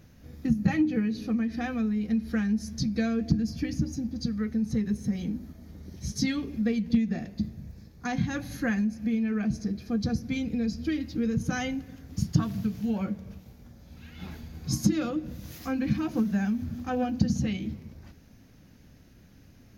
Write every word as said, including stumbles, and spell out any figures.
It's dangerous for my family and friends to go to the streets of Saint Petersburg and say the same. Still, they do that. I have friends being arrested for just being in a street with a sign, "Stop the war." Still, on behalf of them, I want to say,